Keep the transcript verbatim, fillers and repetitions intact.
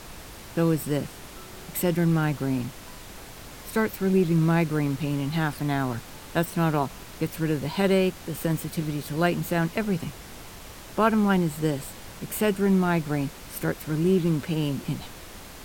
So is this. Excedrin migraine. Starts relieving migraine pain in half an hour. That's not all. Gets rid of the headache, the sensitivity to light and sound, everything. Bottom line is this. Excedrin migraine starts relieving pain in